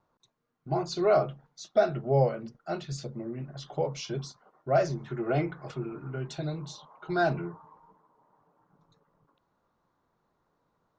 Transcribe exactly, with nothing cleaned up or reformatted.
"Montserrat" spent the war in anti-submarine escort ships, rising to the rank of lieutenant commander.